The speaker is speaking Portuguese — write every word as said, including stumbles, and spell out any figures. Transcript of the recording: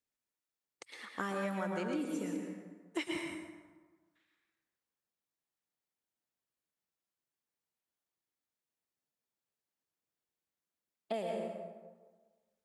Ah, é uma delícia. É.